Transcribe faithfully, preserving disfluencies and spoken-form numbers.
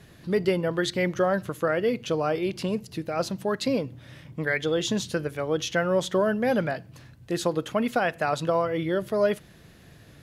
Midday numbers game drawing for Friday, July eighteenth, two thousand fourteen. Congratulations to the Village General Store in Manomet. They sold a twenty-five thousand dollars a year for life